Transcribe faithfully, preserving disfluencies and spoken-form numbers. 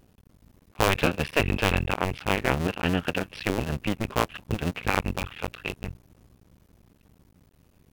Heute ist der Hinterländer Anzeiger mit einer Redaktion in Biedenkopf und in Gladenbach vertreten.